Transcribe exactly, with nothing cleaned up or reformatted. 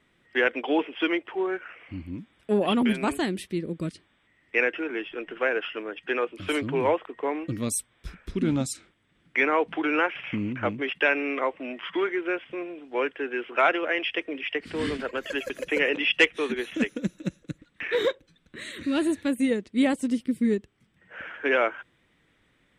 Wir hatten einen großen Swimmingpool. Mhm. Oh, auch noch bin, mit Wasser im Spiel, oh Gott. Ja, natürlich. Und das war ja das Schlimme. Ich bin aus dem Ach Swimmingpool so. rausgekommen. Und warst pudelnass? Genau, pudelnass. Mhm. Hab mich dann auf dem Stuhl gesessen, wollte das Radio einstecken in die Steckdose und hab natürlich mit dem Finger in die Steckdose gesteckt. Was ist passiert? Wie hast du dich gefühlt? Ja,